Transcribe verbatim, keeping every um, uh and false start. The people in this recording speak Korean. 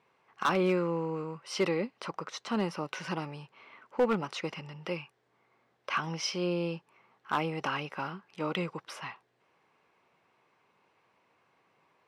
아이유 씨를 적극 추천해서 두 사람이 호흡을 맞추게 됐는데 당시 아이유의 나이가 열일곱 살.